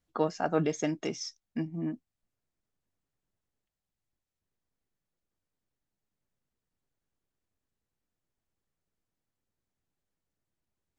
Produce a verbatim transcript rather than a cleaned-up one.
adolescentes. Ujú.